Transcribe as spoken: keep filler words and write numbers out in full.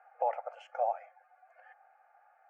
bottom of the sky.